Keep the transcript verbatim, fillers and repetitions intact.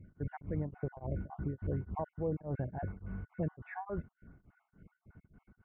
for jumping into the life, obviously, you probably know that. And because